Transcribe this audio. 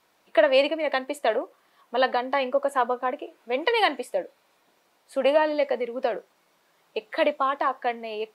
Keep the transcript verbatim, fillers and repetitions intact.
ఇక్కడ వేదిక మీద కనిపిస్తాడు, మళ్ళీ గంట ఇంకొక సభ కాడికి వెంటనే కనిపిస్తాడు, సుడిగాలి లెక్క తిరుగుతాడు, ఎక్కడి పాట అక్కడనే